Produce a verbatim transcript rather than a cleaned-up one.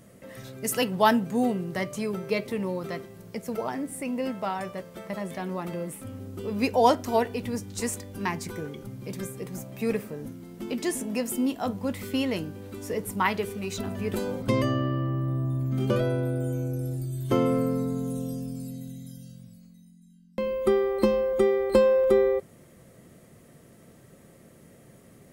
It's like one boom that you get to know that it's one single bar that, that has done wonders. We all thought it was just magical. It was, it was beautiful. It just gives me a good feeling. So it's my definition of beautiful.